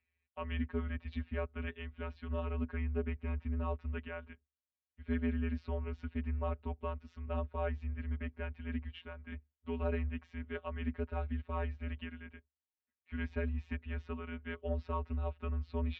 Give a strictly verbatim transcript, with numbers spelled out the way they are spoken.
Amerika üretici fiyatları enflasyonu Aralık ayında beklentinin altında geldi. Üfe verileri sonrası Fed'in Mart toplantısından faiz indirimi beklentileri güçlendi, dolar endeksi ve Amerika tahvil faizleri geriledi. Küresel hisse piyasaları ve ons altın haftanın son işlem